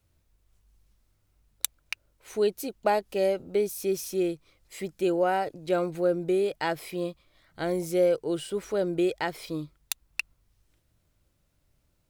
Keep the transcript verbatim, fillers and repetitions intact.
Fuetikpakɛ bɛ́ siesie fitewa janvuɛ bé afiɛn, anzɛ osúfuɛ bé afiɛn.